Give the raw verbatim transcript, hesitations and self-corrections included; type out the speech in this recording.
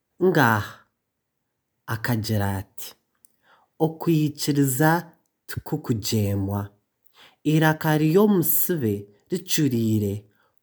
ngaha akagira ati okwiyikiriza tikukujeemwa iraka ry'omusibe ricuriire